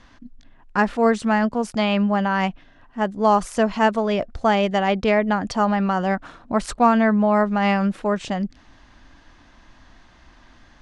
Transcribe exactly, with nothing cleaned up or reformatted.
I forged my uncle's name when I had lost so heavily at play that I dared not tell my mother or squander more of my own fortune.